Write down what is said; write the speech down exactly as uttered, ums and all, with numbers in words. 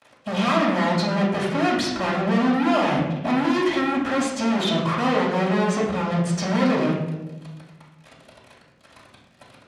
You had imagined that the Forbes party would annoy and leave him the prestige of crowing over his opponent's timidity.